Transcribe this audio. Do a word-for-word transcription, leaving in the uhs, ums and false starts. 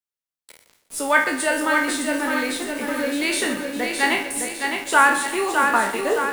So what is Jalman Nishijima relation? It is a relation that connects, that connects charge Q of a particle